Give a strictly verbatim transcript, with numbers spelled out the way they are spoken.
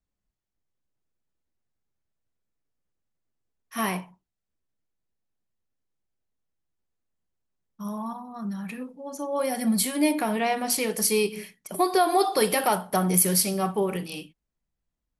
はい。ああ、なるほど。いや、でもじゅうねんかん羨ましい。私、本当はもっといたかったんですよ、シンガポールに。